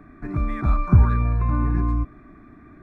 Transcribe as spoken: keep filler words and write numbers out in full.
Be affirmative.